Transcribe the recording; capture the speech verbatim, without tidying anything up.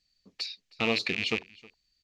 خلاص كده، شكرًا.